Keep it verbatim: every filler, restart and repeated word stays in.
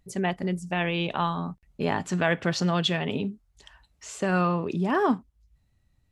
intimate and it's very, uh, yeah, it's a very personal journey. So yeah.